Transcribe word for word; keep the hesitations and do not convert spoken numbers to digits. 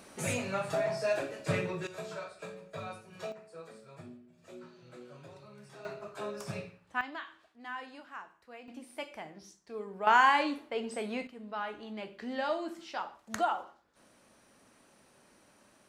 Me and my friends sat at the table doing shots, tripping fast and we could talk slow. Come over and start up a conversation. Time up. Now you have twenty seconds to write things that you can buy in a clothes shop. Go!